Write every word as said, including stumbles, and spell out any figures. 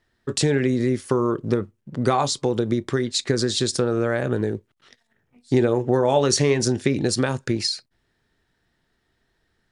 opportunity for the gospel to be preached because it's just another avenue. You know, we're all his hands and feet and his mouthpiece.